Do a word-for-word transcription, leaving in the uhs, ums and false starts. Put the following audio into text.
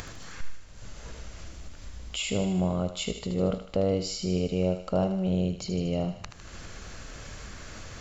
чума четвертая серия комедия